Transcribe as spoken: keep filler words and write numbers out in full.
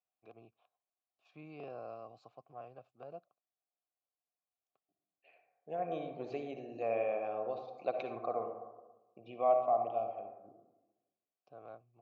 جميل. في آه، وصفات معيّنة في بالك؟ يعني زي ال وصفة الأكل المكرونة، دي باعرف أعملها حلو. تمام.